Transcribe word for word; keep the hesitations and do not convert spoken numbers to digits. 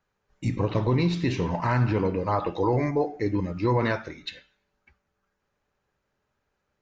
I protagonisti sono Angelo Donato Colombo ed una giovane attrice.